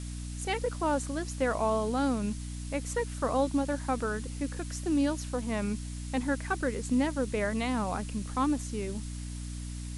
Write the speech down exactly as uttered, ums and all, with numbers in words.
Santa Claus lives there all alone, except for Old Mother Hubbard, who cooks the meals for him, and her cupboard is never bare now, I can promise you.